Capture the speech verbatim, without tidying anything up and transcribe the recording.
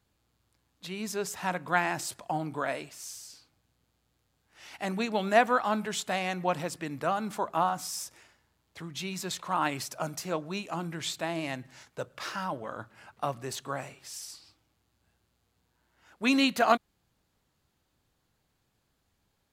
Jesus had a grasp on grace. And we will never understand what has been done for us through Jesus Christ until we understand the power of this grace. We need to understand